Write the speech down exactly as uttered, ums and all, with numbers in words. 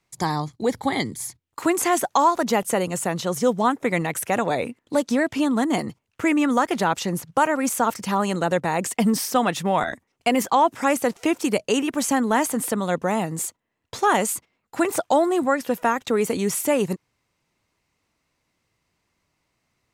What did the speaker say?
style with Quince. Quince has all the jet-setting essentials you'll want for your next getaway, like European linen, premium luggage options, buttery soft Italian leather bags, and so much more. And is all priced at fifty to eighty percent less than similar brands. Plus, Quince only works with factories that use safe and